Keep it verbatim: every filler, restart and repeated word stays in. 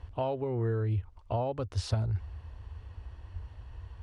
All were weary, all but the sun.